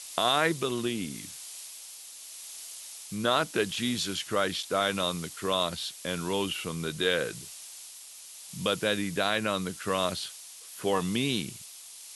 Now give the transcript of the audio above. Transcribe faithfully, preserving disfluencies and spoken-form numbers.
I believe not that Jesus Christ died on the cross and rose from the dead, but that he died on the cross for me